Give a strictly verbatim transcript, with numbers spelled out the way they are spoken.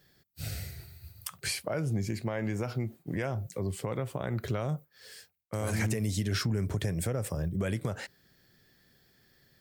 Ich weiß es nicht. Ich meine, die Sachen, ja, also Förderverein, klar. Ähm, hat ja nicht jede Schule einen potenten Förderverein. Überleg mal.